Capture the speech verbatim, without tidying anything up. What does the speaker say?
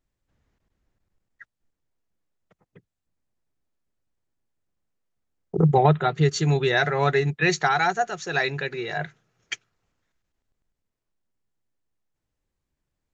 तो बहुत काफी अच्छी मूवी यार, और इंटरेस्ट आ रहा था तब से लाइन कट गई यार।